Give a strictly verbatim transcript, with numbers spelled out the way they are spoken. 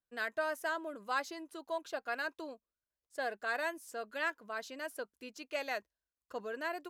तरणाटो आसा म्हूण वाशीन चुकोवंक शकना तूं. सरकारान सगळ्यांक वाशिनां सक्तीचीं केल्यांत, खबर ना रे तुका?